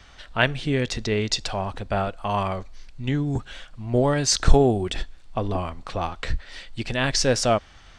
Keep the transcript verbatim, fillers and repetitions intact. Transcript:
I'm here today to talk about our new Morse code alarm clock. You can access our